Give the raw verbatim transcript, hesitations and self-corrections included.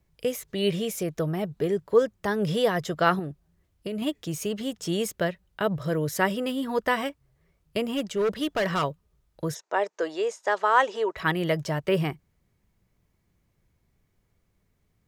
इस पीढ़ी से तो मैं बिल्कुल तंग ही आ चुका हूँ। इन्हें किसी भी चीज़ पर अब भरोसा ही नहीं होता है। इन्हें जो भी पढ़ाओ, उस पर तो ये सवाल ही उठाने लग जाते हैं।